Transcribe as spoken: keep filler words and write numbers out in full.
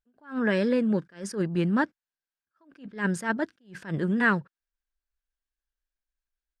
Ánh quang lóe lên một cái rồi biến mất, không kịp làm ra bất kỳ phản ứng nào.